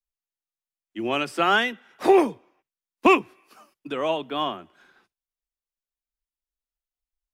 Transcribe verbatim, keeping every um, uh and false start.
You want a sign? Whoo! Poof! They're all gone.